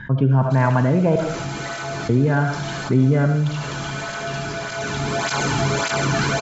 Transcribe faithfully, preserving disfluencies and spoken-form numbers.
Còn trường hợp nào mà để gây bị bị um,